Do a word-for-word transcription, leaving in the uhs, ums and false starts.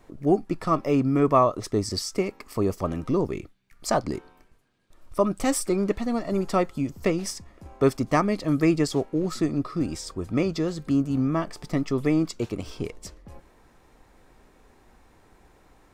won't become a mobile explosive stick for your fun and glory, sadly. From testing, depending on enemy type you face, both the damage and radius will also increase, with majors being the max potential range it can hit.